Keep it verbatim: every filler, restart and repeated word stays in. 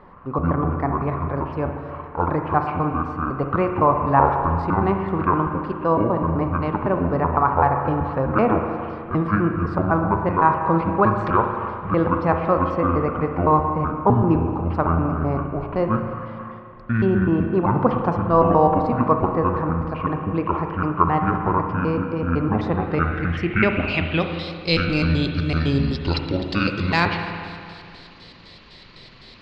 Il governo cambia el decreto, las pensiones subieron un poquito en el mes de enero, pero volverán a bajar en febrero. En fin, son algunas de las consecuencias del rechazo de ese decreto eh, ómnibus, como saben eh, ustedes. Y, y, y bueno, pues está haciendo lo posible por parte de las administraciones públicas aquí en Canarias para que eh, no se note en principio, por ejemplo, en el, en el transporte, la